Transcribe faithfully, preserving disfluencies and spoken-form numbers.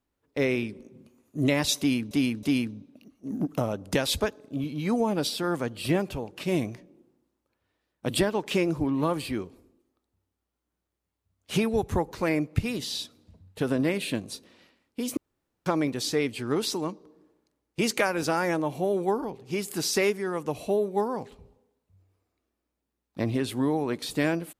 a nasty de, de, uh, despot. You want to serve a gentle king, a gentle king who loves you. He will proclaim peace to the nations. He's not coming to save Jerusalem. He's got his eye on the whole world. He's the Savior of the whole world. And his rule will extend